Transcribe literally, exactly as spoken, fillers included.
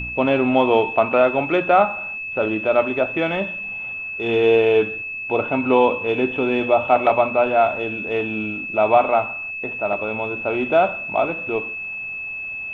poner un modo pantalla completa, deshabilitar aplicaciones. Eh, por ejemplo, el hecho de bajar la pantalla, el, el, la barra esta la podemos deshabilitar, ¿vale? Esto